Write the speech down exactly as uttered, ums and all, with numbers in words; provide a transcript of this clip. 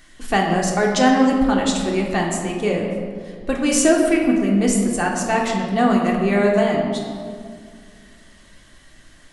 Offenders are generally punished for the offense they give, but we so frequently miss the satisfaction of knowing that we are avenged.